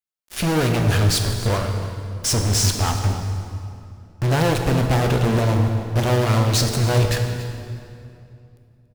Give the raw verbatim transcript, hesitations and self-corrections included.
"Feeling in the house before," said Missus Popham, "and I have been about it alone at all hours of the night."